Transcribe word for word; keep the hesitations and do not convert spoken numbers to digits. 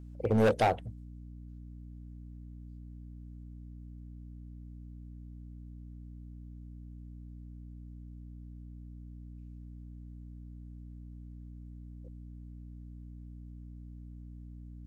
الأغنية بتاعته.